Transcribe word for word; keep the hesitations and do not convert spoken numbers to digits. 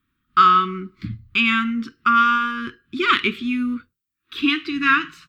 Um, and uh, yeah, if you can't do that,